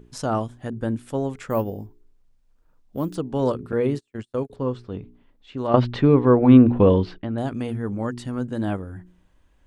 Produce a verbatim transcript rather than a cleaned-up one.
The South had been full of trouble. Once a bullet grazed her so closely, she lost two of her wing quills, and that made her more timid than ever.